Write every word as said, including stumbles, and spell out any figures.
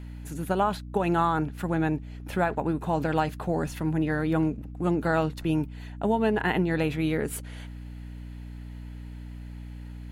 So there's a lot going on for women throughout what we would call their life course, from when you're a young young girl to being a woman and in your later years.